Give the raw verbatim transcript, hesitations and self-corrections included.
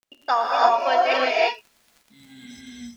TikTok, apa je?